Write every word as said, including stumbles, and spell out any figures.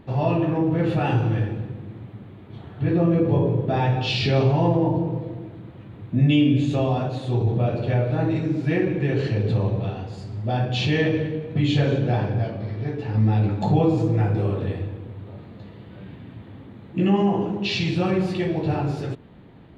حال رو بفهمه، بدانه با بچه ها نیم ساعت صحبت کردن این ضد خطاب است. بچه بیش از ده دقیقه تمرکز نداره. اینا چیزایی است که متاسف